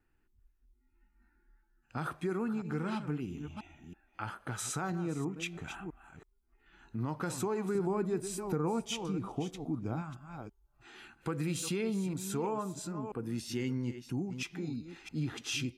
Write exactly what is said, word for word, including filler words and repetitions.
Ах, перо не грабли, ах, коса не ручка, но косой выводит строчки хоть куда. Под весенним солнцем, под весенней тучкой их читать.